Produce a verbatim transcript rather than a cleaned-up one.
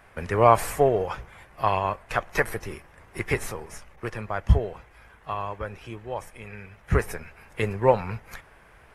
And there are four uh, captivity epistles written by Paul uh, when he was in prison in Rome.